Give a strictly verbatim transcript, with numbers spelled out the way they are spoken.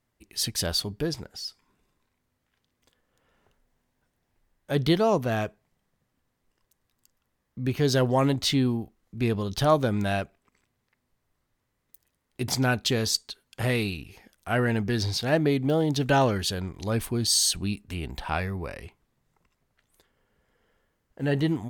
successful business. I did all that because I wanted to be able to tell them that it's not just, hey, I ran a business and I made millions of dollars and life was sweet the entire way. And I didn't